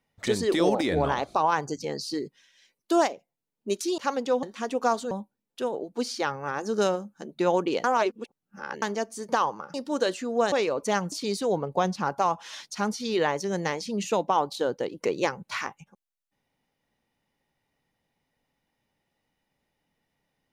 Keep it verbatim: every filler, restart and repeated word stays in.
就是我、哦、我来报案这件事，对你进他们就他就告诉我，就我不想啊，这个很丢脸，当然也不啊，让人家知道嘛，进一步的去问会有这样，其实是我们观察到长期以来这个男性受暴者的一个样态。